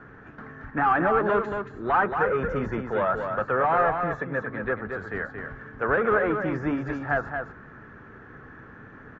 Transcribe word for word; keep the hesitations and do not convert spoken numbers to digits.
Now, I know it looks like the A T Z Plus, but there are a few significant differences here. The regular A T Z just has